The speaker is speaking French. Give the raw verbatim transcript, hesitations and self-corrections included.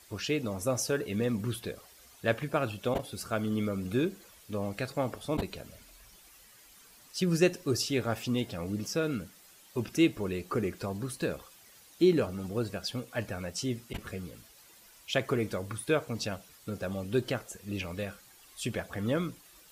cocher dans un seul et même booster. La plupart du temps, ce sera minimum deux, dans quatre-vingts pour cent des cas même. Si vous êtes aussi raffiné qu'un Wilson, optez pour les collector boosters et leurs nombreuses versions alternatives et premium. Chaque collector booster contient notamment deux cartes légendaires super premium,